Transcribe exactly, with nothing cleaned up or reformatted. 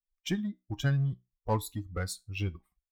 czyli uczelni polskich bez Żydów.